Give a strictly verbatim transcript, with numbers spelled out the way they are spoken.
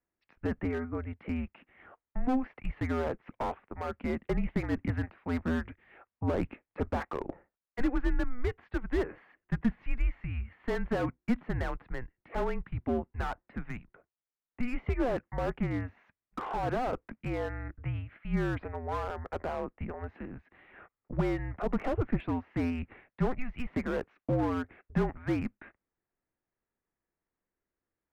that they are going to take most e-cigarettes off the market, anything that isn't flavored like tobacco. And it was in the midst of this that the C D C sends out its announcement telling people not to vape. The e-cigarette market is caught up in the fears and alarm about the illnesses when public health officials say, don't use e-cigarettes or don't vape.